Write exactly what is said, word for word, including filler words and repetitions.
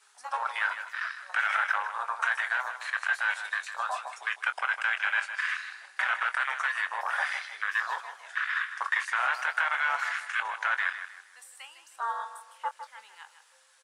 Ponía, pero el recaudo nunca llegaba, siempre estaba en silencio, cincuenta, cuarenta millones, que la plata nunca llegó, y no llegó, porque estaba alta carga tributaria.